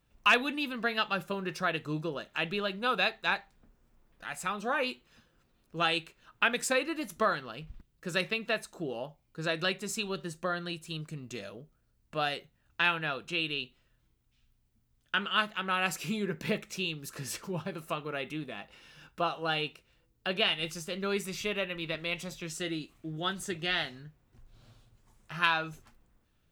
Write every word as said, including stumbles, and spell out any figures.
I wouldn't even bring up my phone to try to Google it. I'd be like, no, that that that sounds right. Like, I'm excited it's Burnley, because I think that's cool, because I'd like to see what this Burnley team can do. But, I don't know, J D, I'm not, I'm not asking you to pick teams, because why the fuck would I do that? But, like, again, it just annoys the shit out of me that Manchester City, once again, have